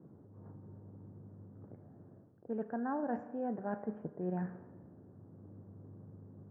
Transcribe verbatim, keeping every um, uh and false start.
телеканал россия двадцать четыре